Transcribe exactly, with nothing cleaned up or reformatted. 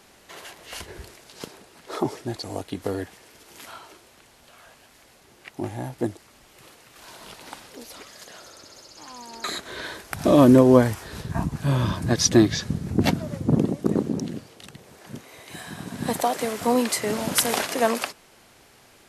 Oh, that's a lucky bird. What happened? It was hard. Oh, no way. Oh, that stinks. I thought they were going to. I was like, they're gonna...